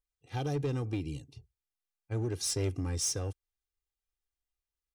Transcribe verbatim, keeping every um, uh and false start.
Had I been obedient, I would have saved myself